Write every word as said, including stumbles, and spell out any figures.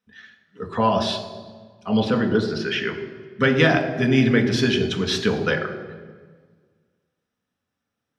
across almost every business issue. But yet, the need to make decisions was still there.